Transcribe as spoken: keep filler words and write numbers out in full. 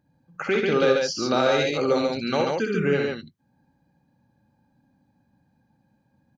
Craterlets lie along the northern rim.